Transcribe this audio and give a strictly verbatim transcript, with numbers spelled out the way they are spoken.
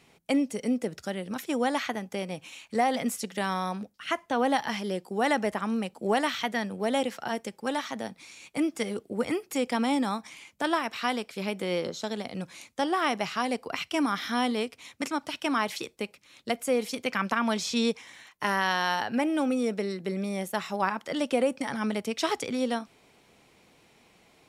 انت انت بتقرر، ما في ولا حدا تاني، لا الانستغرام حتى ولا اهلك ولا بيت عمك ولا حدا ولا رفقاتك ولا حدا. انت وانت كمان طلعي بحالك في هيدا شغله، انه طلعي بحالك واحكي مع حالك مثل ما بتحكي مع رفيقتك. لا تصير رفيقتك عم تعمل شيء آه منه مية بالمية صح وعم تقلك يا ريتني انا عملت هيك، شو حتقولي لها؟